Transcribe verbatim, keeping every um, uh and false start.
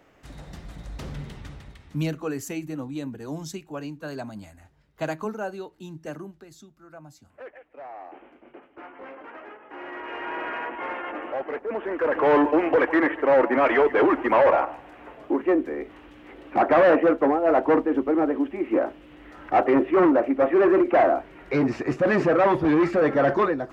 Miércoles seis de noviembre, once y cuarenta de la mañana. Caracol Radio interrumpe su programación. Extra. Ofrecemos en Caracol un boletín extraordinario de última hora. Urgente. Acaba de ser tomada la Corte Suprema de Justicia. Atención, la situación es delicada. En, están encerrados periodistas de Caracol en la...